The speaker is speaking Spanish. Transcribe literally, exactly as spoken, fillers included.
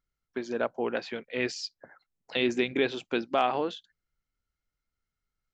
pues, de la población es, es de ingresos pues, bajos.